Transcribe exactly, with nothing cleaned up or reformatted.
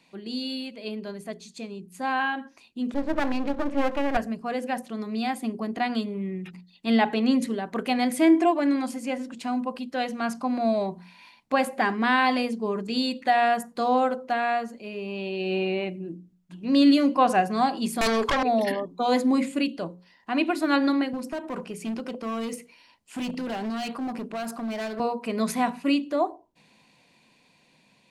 Valladolid, en donde está Chichen Itzá. Incluso también yo considero que de las mejores gastronomías se encuentran en, en la península, porque en el centro, bueno, no sé si has escuchado un poquito, es más como pues tamales, gorditas, tortas, eh, mil y un cosas, ¿no? Y son como, todo es muy frito. A mí personal no me gusta porque siento que todo es fritura, no hay como que puedas comer algo que no sea frito.